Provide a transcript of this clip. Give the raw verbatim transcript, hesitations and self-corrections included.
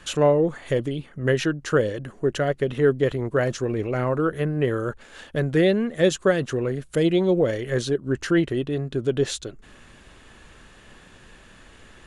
slow, heavy, measured tread, which I could hear getting gradually louder and nearer, and then as gradually fading away as it retreated into the distance.